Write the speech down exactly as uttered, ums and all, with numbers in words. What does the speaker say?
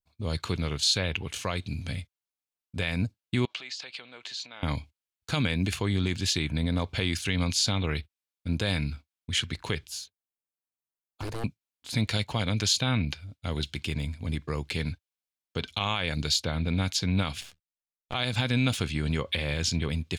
though I could not have said what frightened me. Then you will please take your notice now. Come in before you leave this evening, and I'll pay you three months' salary, and then we shall be quits. I don't think I quite understand, I was beginning, when he broke in. But I understand, and that's enough. I have had enough of you and your airs and your indifference.